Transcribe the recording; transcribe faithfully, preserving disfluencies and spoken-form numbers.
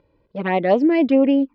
Yet I does my duty